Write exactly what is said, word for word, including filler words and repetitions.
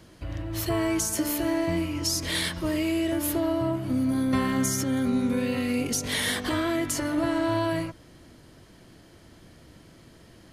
Face to face, waiting for the last embrace, eye to eye.